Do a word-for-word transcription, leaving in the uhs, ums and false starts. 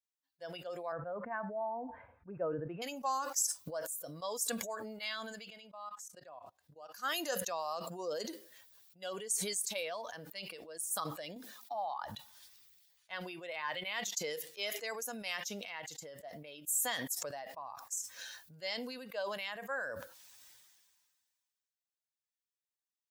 Then we go to our vocab wall. We go to the beginning box. What's the most important noun in the beginning box? The dog. What kind of dog would notice his tail and think it was something odd? And we would add an adjective if there was a matching adjective that made sense for that box. Then we would go and add a verb.